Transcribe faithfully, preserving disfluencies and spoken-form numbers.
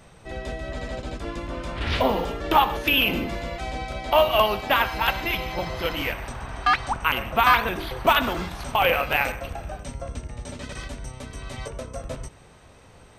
Oh, Toxin! Oh oh, das hat nicht funktioniert. Ein wahres Spannungsfeuerwerk.